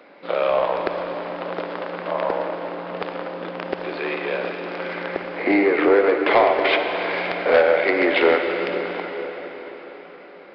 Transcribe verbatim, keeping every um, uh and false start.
Um, um, is he, uh, he is really tops. Uh, he's uh,